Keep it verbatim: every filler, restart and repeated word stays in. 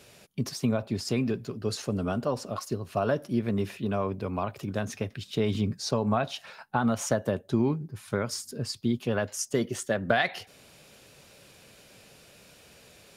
interesting what you're saying, that those fundamentals are still valid, even if, you know, the marketing landscape is changing so much. Anna said that too, the first speaker. Let's take a step back.